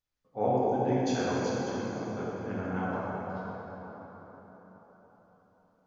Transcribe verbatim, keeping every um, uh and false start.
all of the details of of the inner network.